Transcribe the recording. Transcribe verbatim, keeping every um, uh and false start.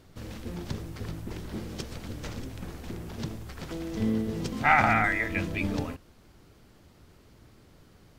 Ah, you're just be going.